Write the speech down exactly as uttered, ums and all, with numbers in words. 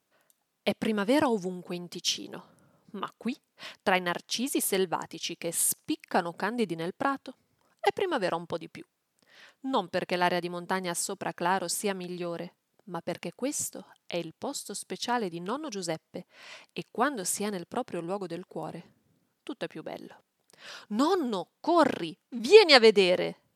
È primavera ovunque in Ticino, ma qui, tra i narcisi selvatici che spiccano candidi nel prato, è primavera un po' di più. Non perché l'area di montagna sopra Claro sia migliore, ma perché questo è il posto speciale di nonno Giuseppe e quando si è nel proprio luogo del cuore, tutto è più bello. Nonno, corri, vieni a vedere!